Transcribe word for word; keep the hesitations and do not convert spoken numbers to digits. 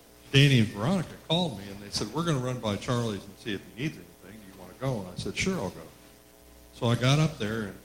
Danny and Veronica called me, and they said, we're going to run by Charlie's and see if he needs anything. Do you want to go? And I said, sure, I'll go. So I got up there, and